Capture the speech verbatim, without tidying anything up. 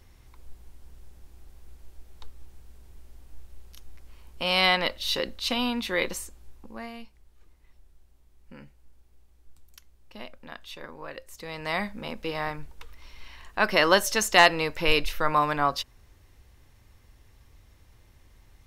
And it should change right away. Hmm. Okay, I'm not sure what it's doing there. Maybe I'm... Okay, let's just add a new page for a moment. I'll